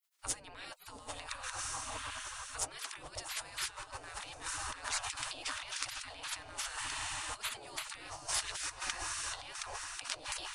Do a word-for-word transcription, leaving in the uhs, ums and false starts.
занимают ловлеров. Знать проводит свое свободное время в рыбалке. Их предки столетия назад осенью устраивают сурф-горы, летом пикники.